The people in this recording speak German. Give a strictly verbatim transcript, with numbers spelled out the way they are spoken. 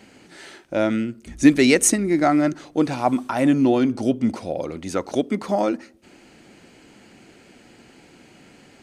ähm, sind wir jetzt hingegangen und haben einen neuen Gruppencall. Und dieser Gruppencall